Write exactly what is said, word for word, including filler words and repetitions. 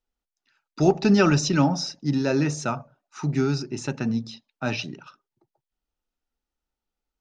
Pour obtenir le silence, il la laissa, fougueuse et satanique, agir.